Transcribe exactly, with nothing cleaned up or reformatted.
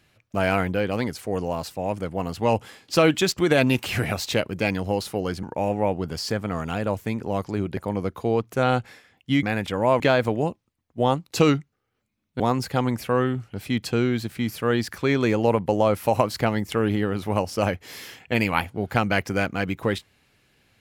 They are indeed. I think it's four of the last five they've won as well. So just with our Nick Kyrgios chat with Daniel Horsfall, he's I'll roll with a seven or an eight, I think, likelihood to go onto the court. Uh, you, manager, I gave a what? One? Two? Ones coming through, a few twos, a few threes. Clearly a lot of below fives coming through here as well. So anyway, we'll come back to that. Maybe question.